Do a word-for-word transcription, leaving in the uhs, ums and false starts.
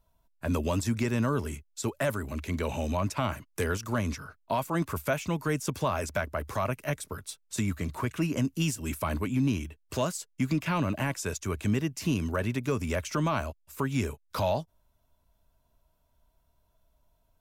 And the ones who get in early so everyone can go home on time. There's Grainger, offering professional-grade supplies backed by product experts so you can quickly and easily find what you need. Plus, you can count on access to a committed team ready to go the extra mile for you. Call